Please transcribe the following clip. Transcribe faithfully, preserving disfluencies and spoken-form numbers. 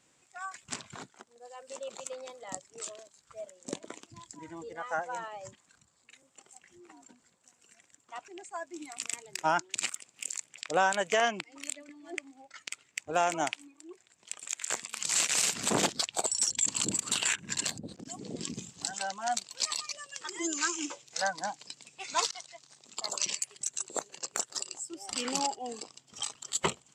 Ang binibili niyan lagi yung stereo. Hindi naman kinakain. Tapos nasabi niya. Ha? Wala na dyan. Wala na. Wala naman. Wala nga. Sus, Ginoo.